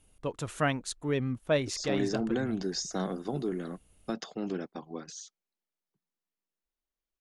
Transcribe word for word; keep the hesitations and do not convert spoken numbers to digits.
Doctor Frank's grim face sont les gazed up at emblèmes me. de saint Vendelin, patron de la paroisse.